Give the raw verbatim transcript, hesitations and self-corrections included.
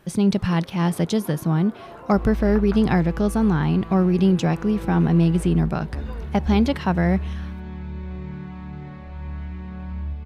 listening to podcasts such as this one, or prefer reading articles online or reading directly from a magazine or book. I plan to cover